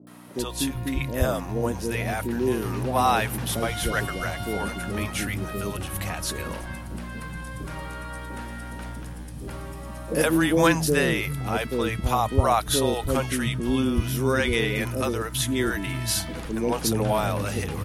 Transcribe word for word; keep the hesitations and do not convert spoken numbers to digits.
Till two p.m. Wednesday afternoon, live from Spike's Record Rack, four hundred Main Street in the village of Catskill. Every Wednesday, I play pop, rock, soul, country, blues, reggae, and other obscurities, and once in a while, a hit or